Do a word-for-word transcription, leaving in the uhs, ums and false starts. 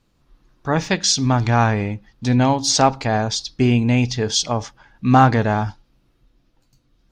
Prefix "Magae" denotes subcaste being natives of Magadha.